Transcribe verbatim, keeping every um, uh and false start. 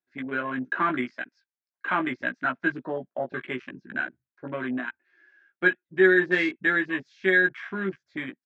if you will, in comedy sense. Comedy sense, not physical altercations. We're not promoting that. But there is a there is a shared truth to